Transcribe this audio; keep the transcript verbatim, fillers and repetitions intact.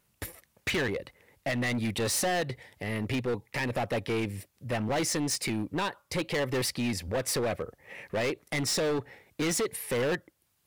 period. And then you just said, and people kind of thought that gave them license to not take care of their skis whatsoever, right? And so is it fair